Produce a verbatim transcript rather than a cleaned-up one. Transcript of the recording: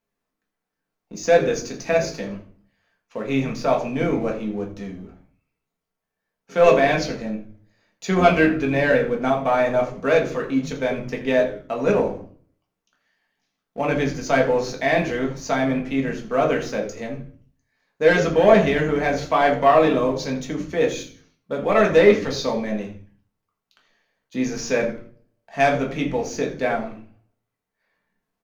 He said this to test him, for he himself knew what he would do. Philip answered him, Two hundred denarii would not buy enough bread for each of them to get a little. One of his disciples, Andrew, Simon Peter's brother, said to him, There is a boy here who has five barley loaves and two fish, but what are they for so many? Jesus said, Have the people sit down.